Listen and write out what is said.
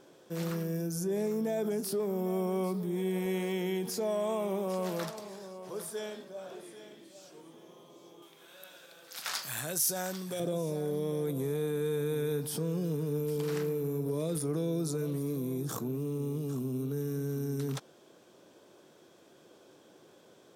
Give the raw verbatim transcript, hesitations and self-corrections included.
زینب تو بیتاب حسین حسن برای تو باز روزه میخونه